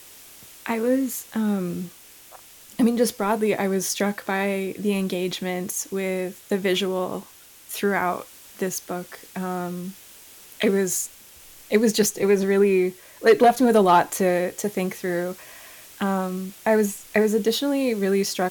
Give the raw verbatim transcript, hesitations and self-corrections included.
I was, um, I mean, just broadly, I was struck by the engagement with the visual throughout this book. Um, it was, it was just, it was really, it left me with a lot to to think through. Um, I was, I was additionally really struck